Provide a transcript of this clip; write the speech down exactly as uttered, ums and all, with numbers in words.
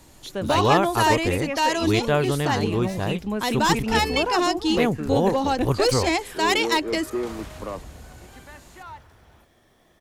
waiter ने मुझे साय अरबाज खान ने कहा कि वो बहुत खुश हैं सारे एक्टर्स